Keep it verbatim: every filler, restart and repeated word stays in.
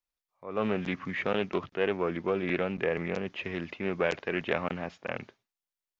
حالا ملی‌پوشان دختر والیبال ایران در میان چهل تیم برتر جهان هستند.